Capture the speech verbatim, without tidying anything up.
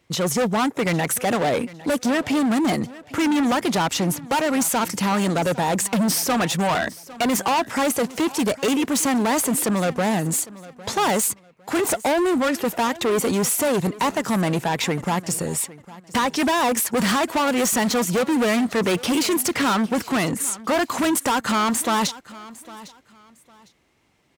you'll want for your next getaway, like European linen, premium luggage options, buttery soft Italian leather bags, and so much more. And is all priced at fifty to eighty percent less than similar brands. Plus, Quince only works with factories that use safe and ethical manufacturing practices. Pack your bags with high-quality essentials you'll be wearing for vacations to come with Quince. Go to quince dot com slash